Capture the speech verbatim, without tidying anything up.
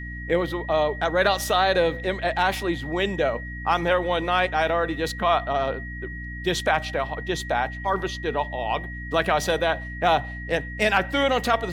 It was uh, right outside of Ashley's window. I'm there one night. I had already just caught, uh, dispatched a dispatch, harvested a hog, like how I said that, uh, and and I threw it on top of the